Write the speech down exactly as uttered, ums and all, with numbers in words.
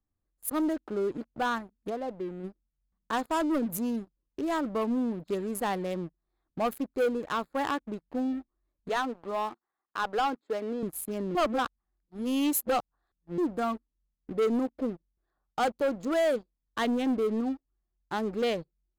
Sunday close ikpan yelebemi alfabionji iyalbomu Jerusalem mofiteli afue akpikun yanglor ablon tuenin sienne obla yisdo yidon benukun otojue anyembenu anglais